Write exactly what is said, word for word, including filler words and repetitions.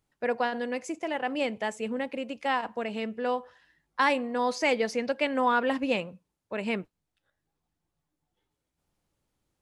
Pero cuando no existe la herramienta, si es una crítica, por ejemplo, ay, no sé, yo siento que no hablas bien, por ejemplo.